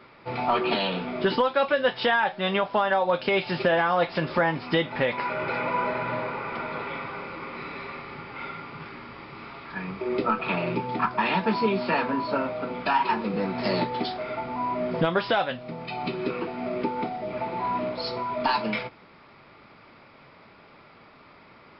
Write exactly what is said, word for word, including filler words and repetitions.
Okay. Just look up in the chat, and then you'll find out what cases that Alex and friends did pick. Okay. I haven't seen seven, so that hasn't been picked. Number seven. Seven.